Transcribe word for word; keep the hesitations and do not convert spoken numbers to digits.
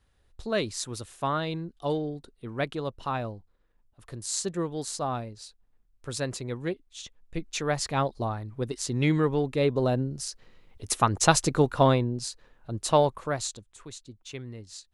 place was a fine, old, irregular pile of considerable size, presenting a rich, picturesque outline with its innumerable gable ends, its fantastical coins, and tall crest of twisted chimneys.